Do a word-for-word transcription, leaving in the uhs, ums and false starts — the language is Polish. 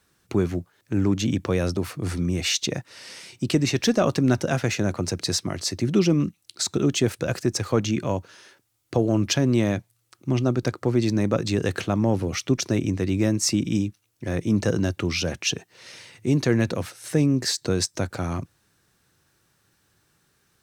wpływu ludzi i pojazdów w mieście. I kiedy się czyta o tym, natrafia się na koncepcję Smart City. W dużym skrócie w praktyce chodzi o połączenie, można by tak powiedzieć najbardziej reklamowo, sztucznej inteligencji i e, internetu rzeczy. Internet of Things to jest taka